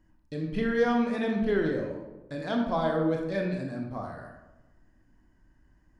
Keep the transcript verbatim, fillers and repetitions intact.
Imperium in imperio, an empire within an empire.